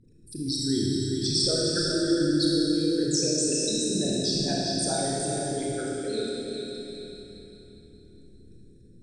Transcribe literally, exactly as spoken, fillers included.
Things green. She started her career in newswork and says that even then she had a desire to separate her faith